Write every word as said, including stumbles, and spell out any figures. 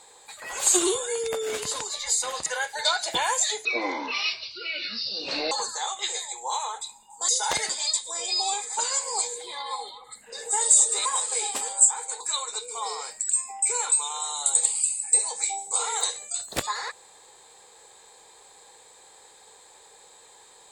She's just so good I forgot to ask you. Without me if you want. Decided it's way more fun with you. Then stay with me. I have to go to the pond. Come on. It'll be fun. Fun?